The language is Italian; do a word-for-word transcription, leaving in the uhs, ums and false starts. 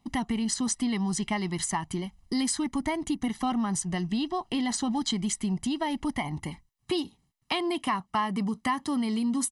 nota per il suo stile musicale versatile, le sue potenti performance dal vivo e la sua voce distintiva e potente. P. N K ha debuttato nell'industria